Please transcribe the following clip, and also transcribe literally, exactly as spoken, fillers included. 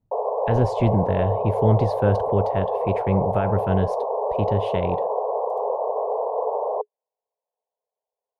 As a student there, he formed his first quartet featuring vibraphonist Peter Shade.